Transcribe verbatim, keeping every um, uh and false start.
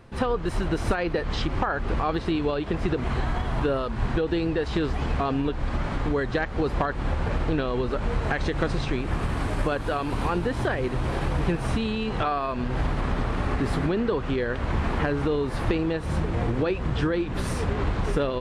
Tell this is the side that she parked. Obviously, well, you can see the the building that she was um look where Jack was parked, you know, was actually across the street. But um, on this side, you can see um, this window here has those famous white drapes. So